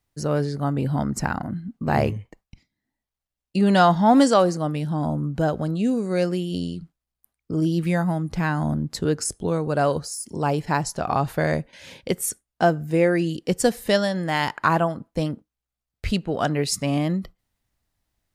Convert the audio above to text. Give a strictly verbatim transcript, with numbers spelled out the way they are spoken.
is always just going to be hometown. Like, mm. you know, home is always going to be home. But when you really leave your hometown to explore what else life has to offer, it's a very, it's a feeling that I don't think people understand.